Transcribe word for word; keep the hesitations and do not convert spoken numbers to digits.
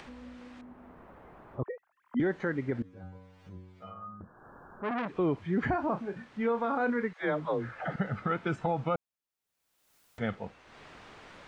Okay, your turn to give me that. Um, Oof, you have you have a hundred examples. I wrote this whole book. Example.